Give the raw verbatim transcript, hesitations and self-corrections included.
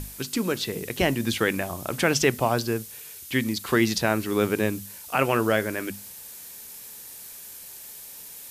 There's too much hate. I can't do this right now. I'm trying to stay positive during these crazy times we're living in. I don't want to rag on Edmonton.